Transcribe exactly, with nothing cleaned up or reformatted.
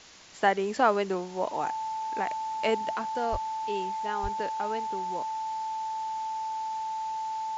studying, so I went to work what like and after A's then I wanted I went to work